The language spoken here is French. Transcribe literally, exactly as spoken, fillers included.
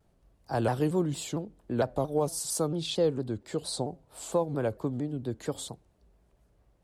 À la Révolution, la paroisse Saint-Michel de Cursan forme la commune de Cursan.